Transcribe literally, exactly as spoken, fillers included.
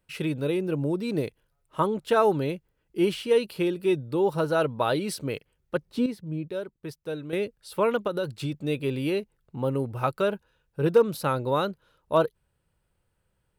श्री नरेन्द्र मोदी ने हंग्चाओ में एशियाई खेल के दो हजार बाईस में पच्चीस मीटर पिस्टल में स्वर्ण पदक जीतने के लिए मनु भाकर, रिदम सांगवान और